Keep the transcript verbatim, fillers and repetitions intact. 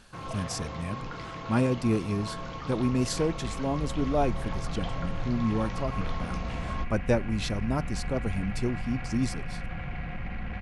Then said Neb, my idea is that we may search as long as we like for this gentleman whom you are talking about, but that we shall not discover him till he pleases.